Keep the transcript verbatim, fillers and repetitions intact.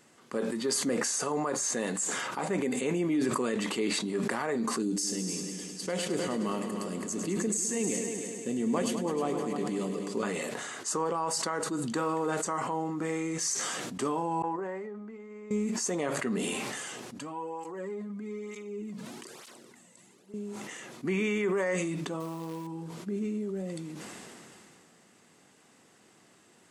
But it just makes so much sense. I think in any musical education, you've got to include singing, especially with harmonica playing, because if you can sing it, then you're much more likely to be able to play it. So it all starts with do, that's our home base. Do, re, mi. Sing after me. Do, re, mi. Mi, re, do, mi, re, do.